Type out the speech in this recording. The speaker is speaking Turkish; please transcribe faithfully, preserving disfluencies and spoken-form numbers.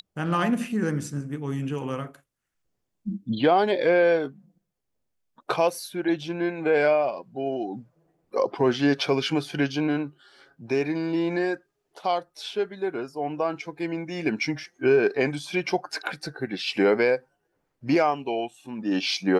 Benle aynı fikirde misiniz bir oyuncu olarak? Yani e, kas sürecinin veya bu projeye çalışma sürecinin derinliğini tartışabiliriz. Ondan çok emin değilim. Çünkü e, endüstri çok tıkır tıkır işliyor ve bir anda olsun diye işliyor.